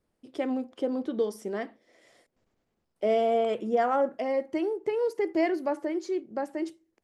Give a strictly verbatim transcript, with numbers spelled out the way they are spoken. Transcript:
que é muito, que é muito doce, né? É, e ela é, tem, tem uns temperos bastante, bastante